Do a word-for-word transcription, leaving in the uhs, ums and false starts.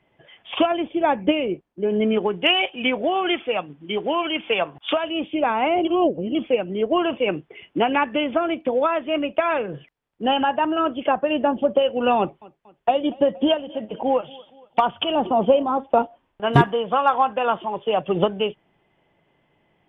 Soit ici la deux, le numéro deux, les roues, les fermes, les roues, les fermes. Soit ici la un, les roues, les fermes, les roues, les fermes. Dans a deux ans, le troisième étage. Mais madame l'handicapée, elle est dans le fauteuil roulant. Elle est petite, elle fait des courses. Parce que l'ascenseur ne marche pas. Dans a deux ans, la rentre de l'ascenseur, pour les autres des...